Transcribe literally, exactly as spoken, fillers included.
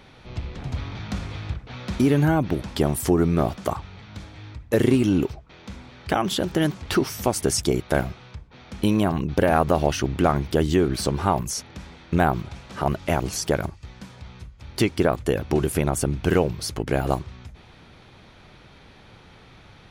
I den här boken får du möta Rillo. Kanske inte den tuffaste skataren. Ingen bräda har så blanka hjul som hans, men han älskar den. Tycker att det borde finnas en broms på brädan.